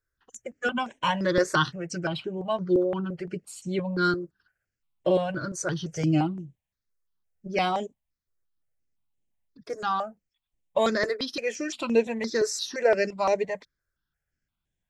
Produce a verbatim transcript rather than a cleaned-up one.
Es gibt ja noch andere Sachen, wie zum Beispiel, wo man wohnt und die Beziehungen und, und solche Dinge. Ja, und genau. Und eine wichtige Schulstunde für mich als Schülerin war wieder